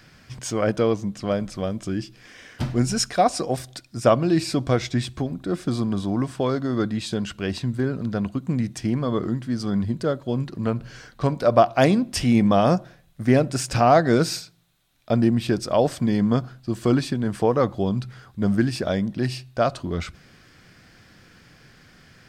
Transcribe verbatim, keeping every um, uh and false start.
zweitausendzweiundzwanzig. Und es ist krass, oft sammle ich so ein paar Stichpunkte für so eine Solo-Folge, über die ich dann sprechen will, und dann rücken die Themen aber irgendwie so in den Hintergrund und dann kommt aber ein Thema während des Tages, an dem ich jetzt aufnehme, so völlig in den Vordergrund, und dann will ich eigentlich darüber sprechen.